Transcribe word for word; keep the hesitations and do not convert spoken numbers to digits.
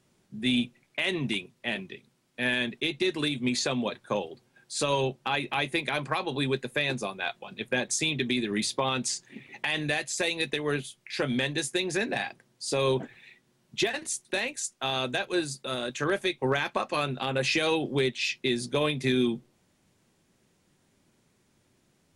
the ending ending, and it did leave me somewhat cold. So I, I think I'm probably with the fans on that one, if that seemed to be the response. And that's saying that there was tremendous things in that. So, gents, thanks. Uh, that was a terrific wrap-up on, on a show which is going to